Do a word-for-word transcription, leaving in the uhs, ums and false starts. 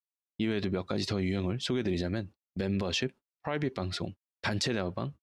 이외에도 몇 가지 더 유형을 소개해드리자면 멤버십, 프라이빗 방송, 단체 대화방,